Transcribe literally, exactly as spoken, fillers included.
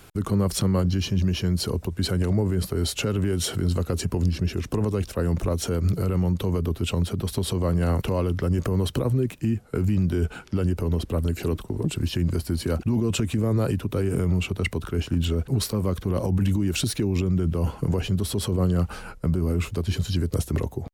Wykonawca ma dziesięć miesięcy od podpisania umowy, więc to jest czerwiec, więc wakacje powinniśmy się już wprowadzać. Trwają prace remontowe dotyczące dostosowania toalet dla niepełnosprawnych i windy dla niepełnosprawnych w środku. Oczywiście inwestycja długo oczekiwana i tutaj muszę też podkreślić, że ustawa, która obliguje wszystkie urzędy do właśnie dostosowania, była już w dwa tysiące dziewiętnastym roku.